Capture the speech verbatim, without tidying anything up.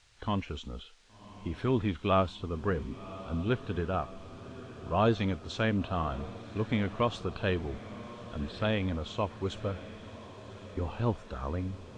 consciousness. He filled his glass to the brim and lifted it up, rising at the same time, looking across the table and saying in a soft whisper, "Your health, darling."